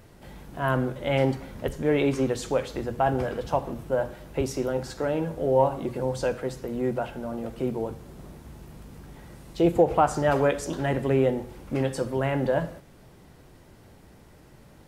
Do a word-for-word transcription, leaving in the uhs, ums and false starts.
Um, and it's very easy to switch. There's a button at the top of the P C Link screen, or you can also press the U button on your keyboard. G four Plus now works natively in units of Lambda.